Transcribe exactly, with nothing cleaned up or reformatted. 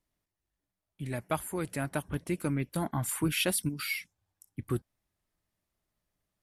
Il a parfois été interprété comme étant un fouet chasse-mouches.